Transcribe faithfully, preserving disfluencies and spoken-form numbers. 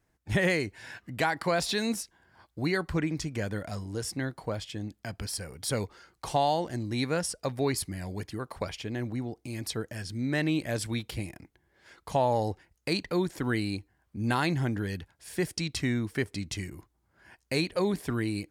Hey, got questions? We are putting together a listener question episode. So call and leave us a voicemail with your question, and we will answer as many as we can. Call eight oh three, nine hundred, fifty-two fifty-two. eight oh three,